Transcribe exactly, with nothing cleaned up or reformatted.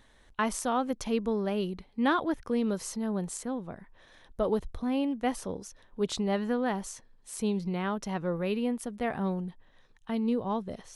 I saw the table laid, not with gleam of snow and silver, but with plain vessels, which nevertheless seemed now to have a radiance of their own. I knew all this.